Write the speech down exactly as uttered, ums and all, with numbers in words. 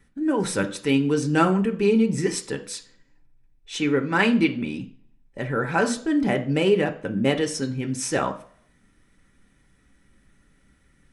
No such thing was known to be in existence. She reminded me that her husband had made up the medicine himself.